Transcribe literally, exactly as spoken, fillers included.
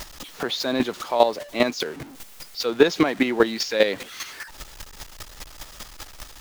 percentage of calls answered. So this might be where you say,